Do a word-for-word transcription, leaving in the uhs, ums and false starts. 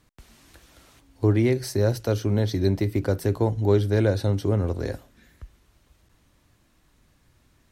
Horiek zehaztasunez identifikatzeko goiz dela esan zuen ordea.